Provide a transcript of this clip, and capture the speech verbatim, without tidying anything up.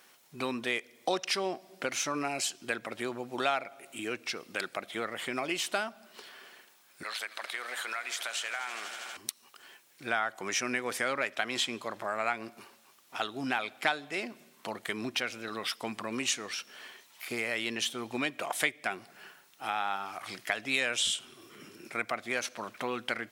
donde ocho personas del Partido Popular y ocho del Partido Regionalista. Los del Partido Regionalista serán la comisión negociadora y también se incorporarán algún alcalde, porque muchos de los compromisos que hay en este documento afectan a alcaldías repartidas por todo el territorio